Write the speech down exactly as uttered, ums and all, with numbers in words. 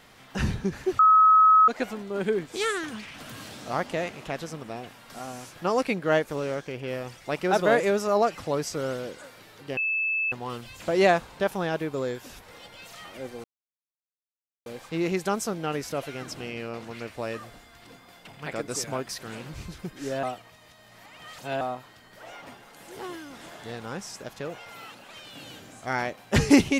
Look at the moves. Yeah. Okay, he catches him with that. Uh, Not looking great for Leoka here. Like it was very, it was a lot closer game one. But yeah, definitely I do believe. He he's done some nutty stuff against me uh, when we've played. Oh my God, the smoke screen. Yeah. Uh. Yeah, nice. F tilt. All right.